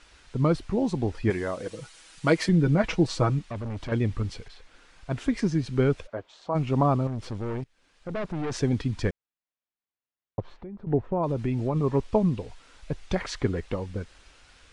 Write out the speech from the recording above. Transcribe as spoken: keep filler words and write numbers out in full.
The most plausible theory, however, makes him the natural son of an Italian princess, and fixes his birth at San Germano in Savoy about the year seventeen ten. Ostensible father being one Rotondo, a tax collector of that